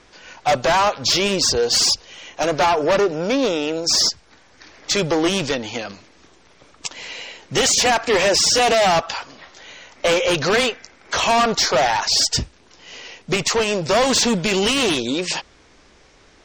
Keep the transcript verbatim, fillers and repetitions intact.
about Jesus and about what it means to believe in Him. This chapter has set up a, a great contrast between those who believe